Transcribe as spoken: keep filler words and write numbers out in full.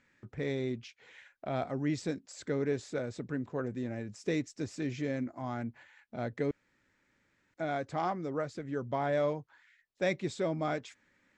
page, uh, a recent SCOTUS, uh, Supreme Court of the United States decision on uh, go. Uh, Tom, the rest of your bio. Thank you so much.